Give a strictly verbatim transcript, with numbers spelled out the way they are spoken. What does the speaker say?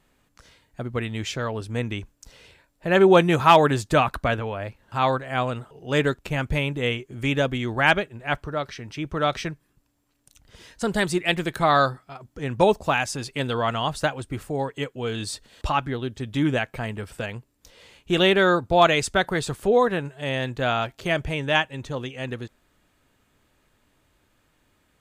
Everybody knew Cheryl as Mindy. And everyone knew Howard as Duck, by the way. Howard Allen later campaigned a V W Rabbit, an F production, G production. Sometimes he'd enter the car uh, in both classes in the runoffs. That was before it was popular to do that kind of thing. He later bought a Spec Racer Ford and, and uh, campaigned that until the end of his